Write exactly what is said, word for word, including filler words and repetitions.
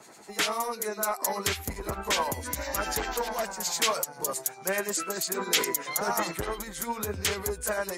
Young and I only feel the cross. My chick don't watch the short bus, man, especially. Cause these girls be drooling every time they